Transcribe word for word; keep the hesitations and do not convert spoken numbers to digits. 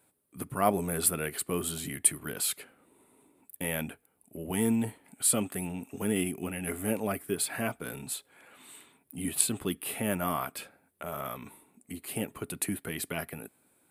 The problem is that it exposes you to risk. And when something, when a when an event like this happens, you simply cannot, um, you can't put the toothpaste back in the